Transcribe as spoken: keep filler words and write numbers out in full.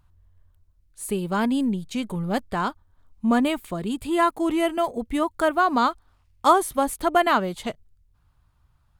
સેવાની નીચી ગુણવત્તા મને ફરીથી આ કુરિયરનો ઉપયોગ કરવામાં અસ્વસ્થ બનાવે છે.